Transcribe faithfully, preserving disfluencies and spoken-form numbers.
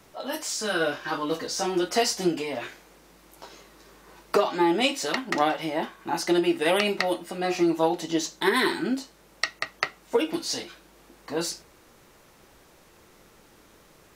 Let's uh, have a look at some of the testing gear. Got my meter right here. That's going to be very important for measuring voltages and frequency, because